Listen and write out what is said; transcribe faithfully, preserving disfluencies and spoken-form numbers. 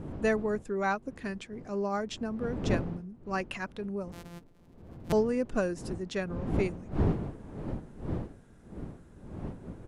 There were throughout the country a large number of gentlemen like Captain Wilson, wholly opposed to the general feeling.